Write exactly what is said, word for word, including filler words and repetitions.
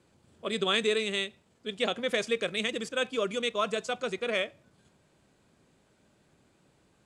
और ये दुआएं दे रहे हैं, तो इनके हक में फैसले करने हैं। जब इस तरह की ऑडियो में एक और जज साहब का जिक्र है